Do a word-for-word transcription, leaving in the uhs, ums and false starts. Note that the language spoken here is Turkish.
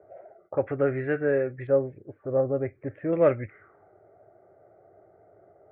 Kapıda vize de biraz ısrarla bekletiyorlar. Bir